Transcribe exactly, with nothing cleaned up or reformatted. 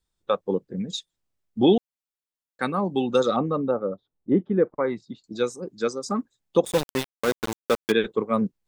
болот дегенчи. Бул канал бул даже андан дагы эки эле пайыз ишти жазасаң токсон пайыз результат бере турган